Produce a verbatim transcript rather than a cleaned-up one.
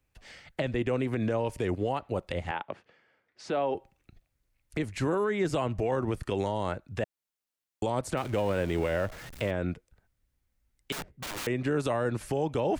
and they don't even know if they want what they have. So if Drury is on board with Gallant, then Gallant's not going anywhere, and if the Rangers are in full go